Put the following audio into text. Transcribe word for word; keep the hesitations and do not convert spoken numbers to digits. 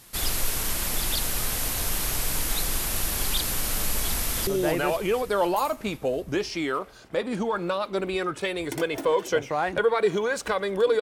So now, you know what? There are a lot of people this year, maybe who are not going to be entertaining as many folks. That's right. Everybody who is coming really